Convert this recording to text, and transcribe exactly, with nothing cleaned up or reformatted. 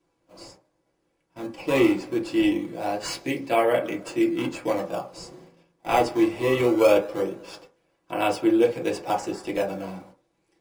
And please, would you uh, speak directly to each one of us as we hear your word preached and as we look at this passage together now.